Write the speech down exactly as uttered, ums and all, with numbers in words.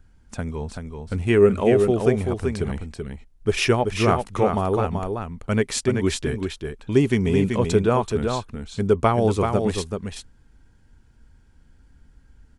tangles, tangles. And here an and awful, here an thing, awful happened, thing to happened to me. The sharp the draft caught my lamp, my lamp and extinguished, and extinguished it, it, leaving me leaving in utter, me in darkness, utter darkness in the bowels, in the bowels of that mist.